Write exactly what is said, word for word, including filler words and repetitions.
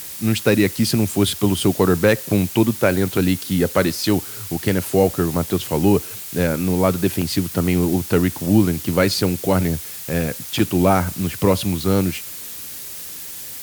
não estaria aqui se não fosse pelo seu quarterback, com todo o talento ali que apareceu, o Kenneth Walker, o Matheus falou, é, no lado defensivo também o, o Tariq Woolen, que vai ser um corner é, titular nos próximos anos.